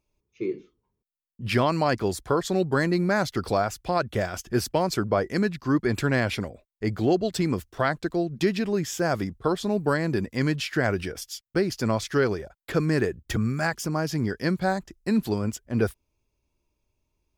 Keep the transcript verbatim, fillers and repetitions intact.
Cheers. John Michael's Personal Branding Masterclass podcast is sponsored by Image Group International, a global team of practical, digitally savvy personal brand and image strategists based in Australia, committed to maximizing your impact, influence, and authority.